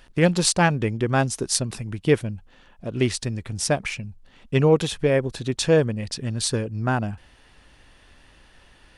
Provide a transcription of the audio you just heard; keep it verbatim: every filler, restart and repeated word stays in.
The understanding demands that something be given, at least in the conception, in order to be able to determine it in a certain manner.